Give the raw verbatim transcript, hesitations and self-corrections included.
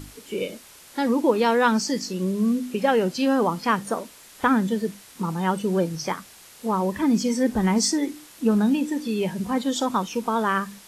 决。那如果要让事情比较有机会往下走，当然就是妈妈要去问一下，哇，我看你其实本来是有能力自己也很快就收好书包啦，